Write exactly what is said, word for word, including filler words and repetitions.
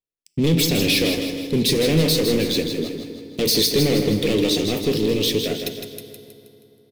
No obstant això, considerem el següent exemple: el sistema de control de semàfors d'una ciutat.